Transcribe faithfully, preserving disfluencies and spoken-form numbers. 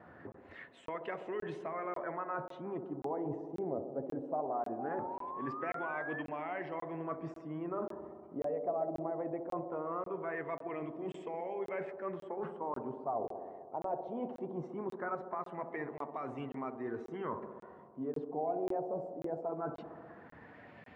Só que a flor de sal ela é uma natinha que boia em cima daqueles salares, né? Eles pegam a água do mar, jogam numa piscina, e aí aquela água do mar vai decantando, vai evaporando com o sol e vai ficando só o sódio, o sal. A natinha que fica em cima, os caras passam uma, uma pazinha de madeira assim, ó, e eles colhem e essa, e essa natinha...